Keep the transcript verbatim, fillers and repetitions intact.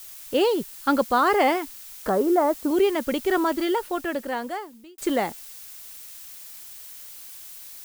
ஏய், அங்க பாரேன், கைல சூரியனை பிடிக்கிற மாதிரில போட்டோ எடுக்கறாங்க பீச்ல.